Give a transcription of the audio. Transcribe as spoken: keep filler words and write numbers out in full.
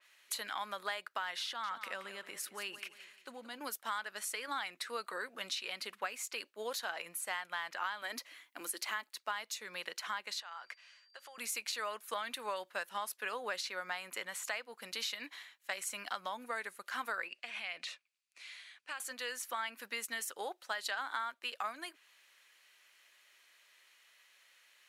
On the leg by a shark, shark earlier this week. week. The woman was part of a sea lion tour group when she entered waist-deep water in Sandland Island and was attacked by a two-metre tiger shark. The forty-six-year-old flown to Royal Perth Hospital, where she remains in a stable condition, facing a long road of recovery ahead. Passengers flying for business or pleasure aren't the only